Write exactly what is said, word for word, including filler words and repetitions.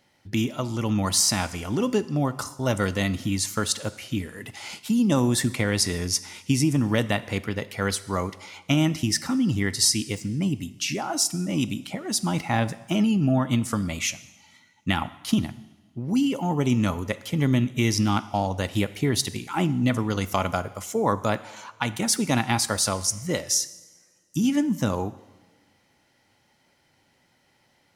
be a little more savvy, a little bit more clever than he's first appeared. He knows who Karras is. He's even read that paper that Karras wrote, and he's coming here to see if maybe, just maybe, Karras might have any more information. Now, Keenan, we already know that Kinderman is not all that he appears to be. I never really thought about it before, but I guess we gotta ask ourselves this. Even though